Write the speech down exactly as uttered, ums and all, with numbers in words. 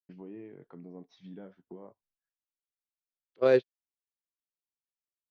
Vous voyez, heu, comme dans un petit village ou quoi. Ouais,